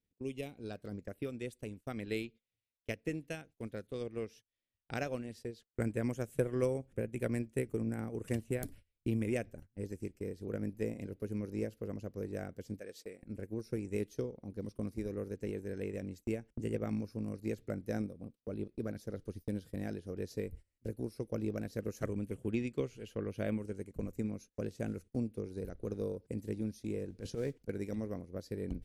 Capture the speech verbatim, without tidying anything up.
concluya la tramitación de esta infame ley que atenta contra todos los aragoneses. Planteamos hacerlo prácticamente con una urgencia inmediata, es decir, que seguramente en los próximos días pues vamos a poder ya presentar ese recurso y, de hecho, aunque hemos conocido los detalles de la ley de amnistía, ya llevamos unos días planteando bueno, cuáles iban a ser las posiciones generales sobre ese recurso, cuáles iban a ser los argumentos jurídicos. Eso lo sabemos desde que conocimos cuáles sean los puntos del acuerdo entre Junts y el P S O E, pero digamos, vamos, va a ser en,